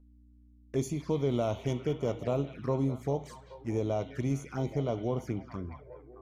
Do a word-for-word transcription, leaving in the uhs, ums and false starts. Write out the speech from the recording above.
Es hijo del agente teatral Robin Fox y de la actriz Angela Worthington.